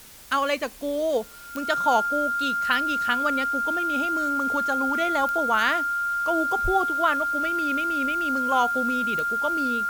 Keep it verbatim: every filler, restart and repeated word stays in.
เอาอะไรจากกูมึงจะขอกูกี่ครั้งกี่ครั้งวันนี้กูก็ไม่มีให้มึงมึงควรจะรู้ได้แล้วปะวะกูก็พูดทุกวันว่ากูไม่มีไม่มีไม่มีมึงรอกูมีดิเดี๋ยวกูก็มี